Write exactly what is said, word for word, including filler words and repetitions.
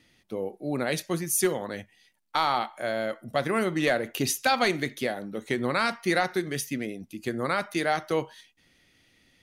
una esposizione a eh, un patrimonio immobiliare che stava invecchiando, che non ha attirato investimenti, che non ha attirato